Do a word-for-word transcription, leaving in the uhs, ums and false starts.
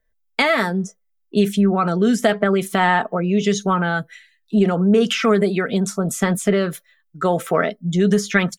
And if you want to lose that belly fat or you just want to, you know, make sure that you're insulin sensitive, go for it. Do the strength